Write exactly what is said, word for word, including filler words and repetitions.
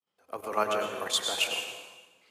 of the Raja are special.